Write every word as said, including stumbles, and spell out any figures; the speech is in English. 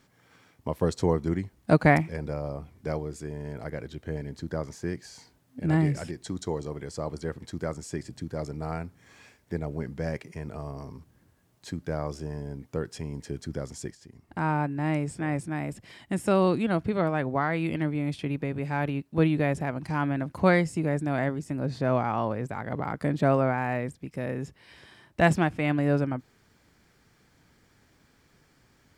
my first tour of duty. Okay. And uh, that was in, I got to Japan in two thousand six. And nice. I did, I did two tours over there. So I was there from two thousand six to two thousand nine. Then I went back in um, two thousand thirteen to two thousand sixteen. Ah, nice, nice, nice. And so, you know, people are like, why are you interviewing Streety Baby? How do you, what do you guys have in common? Of course, you guys know every single show I always talk about Controllerize because that's my family. Those are my